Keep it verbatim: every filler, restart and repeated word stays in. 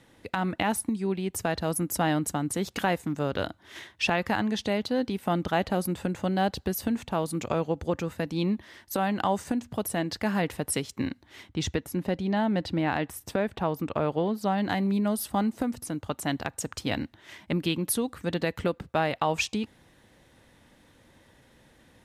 am ersten Juli zweitausendzweiundzwanzig greifen würde. Schalke-Angestellte, die von dreitausendfünfhundert bis fünftausend Euro brutto verdienen, sollen auf fünf Prozent Gehalt verzichten. Die Spitzenverdiener mit mehr als zwölftausend Euro sollen ein Minus von fünfzehn Prozent akzeptieren. Im Gegenzug würde der Klub bei Aufstieg